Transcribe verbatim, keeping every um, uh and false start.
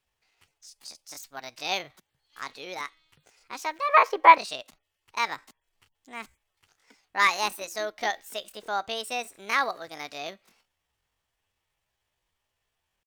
It's just, just what I do. I do that. Actually, I've never actually bred a sheep. Ever. Nah. Right, yes, it's all cooked, sixty-four pieces. Now what we're going to do